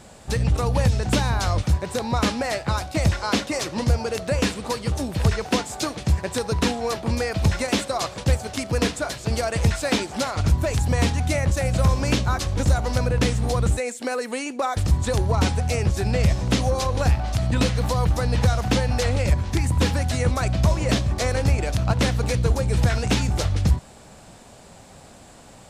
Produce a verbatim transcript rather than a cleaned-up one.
Didn't throw in the towel. And to my man, I can't, I can't remember the days we call you oof for your front stoop. Until the guru and premiere for Gangstar. Thanks for keeping in touch, and y'all didn't change. Nah, thanks man, you can't change on me. I, Cause I remember the days we wore the same smelly Reeboks. Joe Wise, the engineer, you all that. You looking for a friend, you got a friend in here. Peace to Vicky and Mike, oh yeah, and Anita. I can't forget the Wiggins family either.